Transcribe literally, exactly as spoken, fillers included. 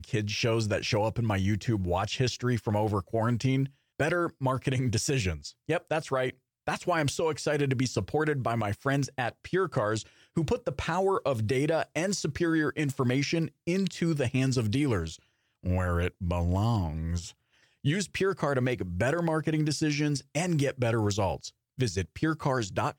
kids shows that show up in my YouTube watch history from over quarantine. Better marketing decisions. Yep, that's right. That's why I'm so excited to be supported by my friends at PureCars, who put the power of data and superior information into the hands of dealers, where it belongs. Use PureCar to make better marketing decisions and get better results. Visit pure cars dot